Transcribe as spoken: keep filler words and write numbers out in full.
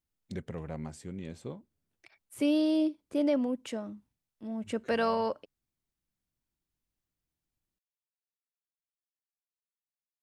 de programación y eso. Sí, tiene mucho, mucho, Ok. pero